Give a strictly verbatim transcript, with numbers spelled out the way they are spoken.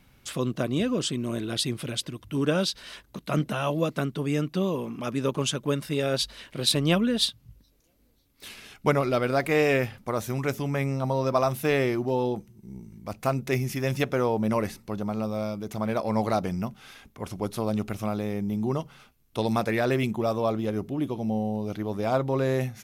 fontaniego, sino en las infraestructuras, con tanta agua, tanto viento, ¿ha habido consecuencias reseñables? Bueno, la verdad que, por hacer un resumen a modo de balance, hubo bastantes incidencias, pero menores, por llamarla de esta manera, o no graves, ¿no? Por supuesto, daños personales ninguno. Todos materiales vinculados al viario público, como derribos de árboles,